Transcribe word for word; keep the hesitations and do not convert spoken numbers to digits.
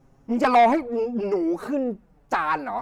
มึงจะรอให้หนูขึ้นจานเหรอ